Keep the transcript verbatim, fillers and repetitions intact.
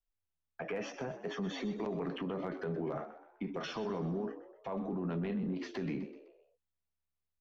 Aquesta és una simple obertura rectangular i per sobre el mur fa un coronament mixtilini.